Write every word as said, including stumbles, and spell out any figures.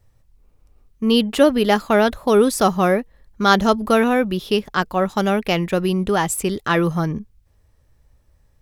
নিদ্ৰবিলাসৰত সৰু চহৰ মাধৱগঢ়ৰ বিশেষ আকৰ্ষণৰ কেন্দ্ৰবিন্দু আছিল আৰোহণ